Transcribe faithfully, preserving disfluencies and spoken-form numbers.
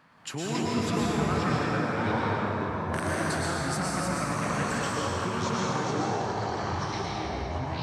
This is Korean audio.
좋은 뜻으로